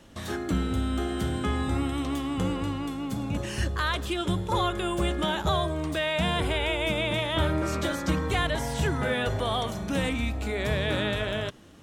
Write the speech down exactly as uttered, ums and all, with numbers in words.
Mm, I'd kill the porker with my own bare hands just to get a strip of bacon.